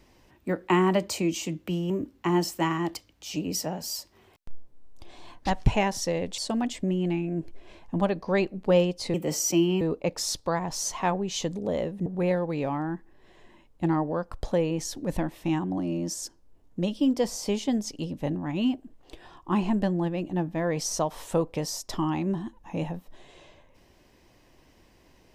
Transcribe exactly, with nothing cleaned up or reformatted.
Your attitude should be as that Jesus. That passage, so much meaning, and what a great way to be the same, to express how we should live, where we are, in our workplace, with our families, making decisions even, right? I have been living in a very self-focused time. I have